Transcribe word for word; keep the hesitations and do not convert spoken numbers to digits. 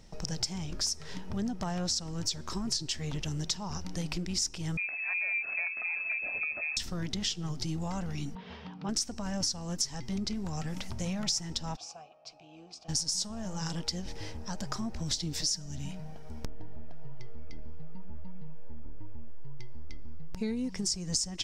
of the tanks. When the biosolids are concentrated on the top, they can be skimmed for additional dewatering. Once the biosolids have been dewatered, they are sent off-site to be used as a soil additive at the composting facility. Here you can see the center